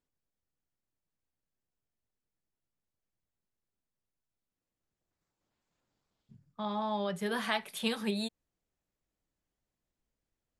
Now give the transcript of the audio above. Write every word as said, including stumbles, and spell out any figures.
哦，我觉得还挺有意